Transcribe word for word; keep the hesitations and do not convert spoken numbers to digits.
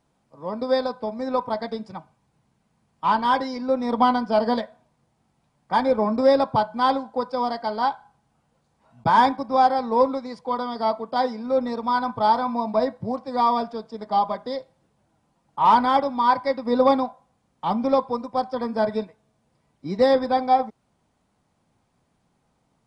రెండు వేల తొమ్మిదిలో ప్రకటించినాం. ఆనాడు ఇల్లు నిర్మాణం జరగలే. కానీ రెండు వేల పద్నాలుగుకి వచ్చే వరకల్లా బ్యాంకు ద్వారా లోన్లు తీసుకోవడమే కాకుండా ఇల్లు నిర్మాణం ప్రారంభమై పూర్తి కావాల్సి వచ్చింది. కాబట్టి ఆనాడు మార్కెట్ విలువను అందులో పొందుపరచడం జరిగింది. ఇదే విధంగా